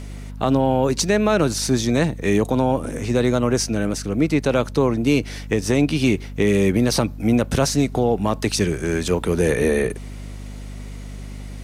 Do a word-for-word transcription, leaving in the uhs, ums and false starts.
あのいちねんまえの数字ね、横の左側のレッスンになりますけど、見ていただく通りに前期比、えー、皆さんみんなプラスにこう回ってきている状況で、えー